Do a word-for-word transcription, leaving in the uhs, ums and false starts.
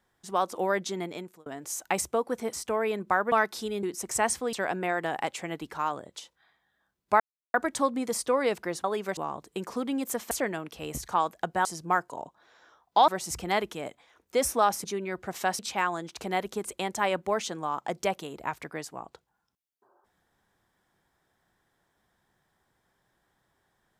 as well as origin and influence, I spoke with historian Barbara Keenan, who successfully served emerita at Trinity College. Barbara told me the story of Griswold versus Wald, including its lesser-known case called Abell versus Markle. All versus Connecticut, this lawsuit junior professor challenged Connecticut's anti-abortion law a decade after Griswold.